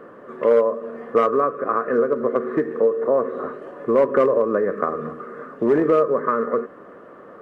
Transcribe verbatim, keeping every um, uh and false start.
oo laablaabka ah in laga baxo sid oo toos ah loo kala oo la yaqaano waliba waxaan